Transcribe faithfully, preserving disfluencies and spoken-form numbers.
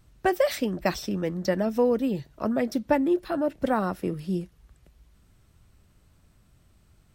Byddech chi'n gallu mynd yna fory, ond mae'n dibynnu pa mor braf yw hi.